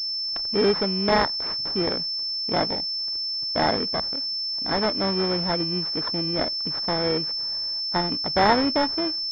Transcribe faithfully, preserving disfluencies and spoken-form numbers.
There is a max here level battery buffer. And I don't know really how to use this one yet as far as um, a battery buffer.